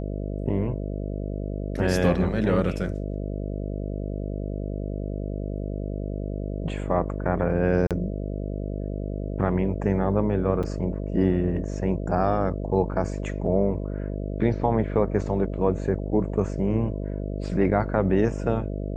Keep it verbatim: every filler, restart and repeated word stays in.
Sim. É, se torna melhor até. De fato, cara, é... pra mim não tem nada melhor assim do que sentar, colocar sitcom, principalmente pela questão do episódio ser curto assim, desligar a cabeça